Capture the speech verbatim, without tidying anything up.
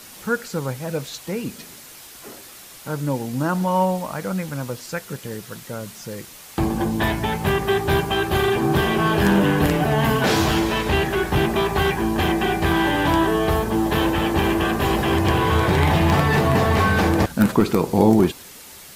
perks of a head of state. I have no limo. I don't even have a secretary, for God's sake. And of course, they'll always